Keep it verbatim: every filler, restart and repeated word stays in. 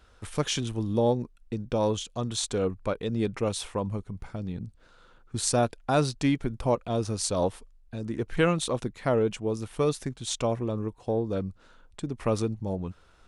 Reflections were long indulged undisturbed by any address from her companion, who sat as deep in thought as herself, and the appearance of the carriage was the first thing to startle and recall them to the present moment.